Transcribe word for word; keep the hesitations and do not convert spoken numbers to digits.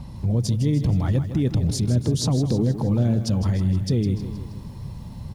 我自己同埋一啲嘅同事咧都收到一個咧就係即係